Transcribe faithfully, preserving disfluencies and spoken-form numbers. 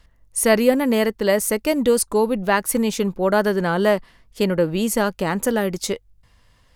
சரியான நேரத்துல second dose Covid vaccination போடாததுனால என்னோட விசா கேன்சல் ஆயிடுச்சு.